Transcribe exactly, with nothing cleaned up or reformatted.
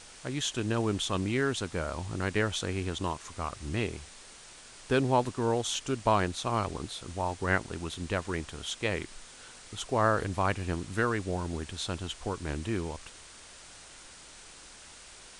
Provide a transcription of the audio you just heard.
I used to know him some years ago, and I dare say he has not forgotten me." Then, while the girls stood by in silence, and while Grantley was endeavoring to escape, the squire invited him very warmly to send his portmanteau up to